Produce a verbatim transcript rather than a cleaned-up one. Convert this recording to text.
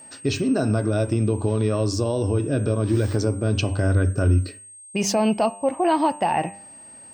És mindent meg lehet indokolni azzal, hogy ebben a gyülekezetben csak erre telik. Viszont akkor hol a határ?